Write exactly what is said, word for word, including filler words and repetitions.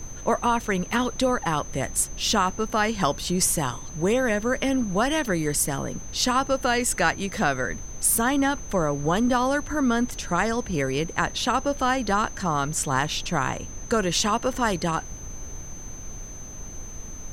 or offering outdoor outfits, Shopify helps you sell. Wherever and whatever you're selling, Shopify's got you covered. Sign up for a one dollar per month trial period at shopify.com slash try. Go to shopify dot com.